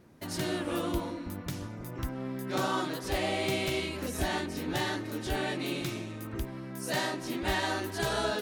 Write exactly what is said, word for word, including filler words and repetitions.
It's a room. Gonna take a sentimental journey. Sentimental